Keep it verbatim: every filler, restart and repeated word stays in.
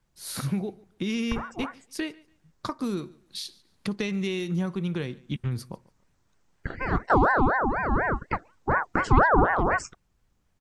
すご、えー、え、それ、各し拠点でにひゃくにんぐらいいるんですか？